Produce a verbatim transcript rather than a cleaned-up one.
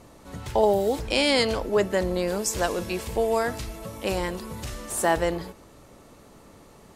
Old in with the new, so that would be four and seven.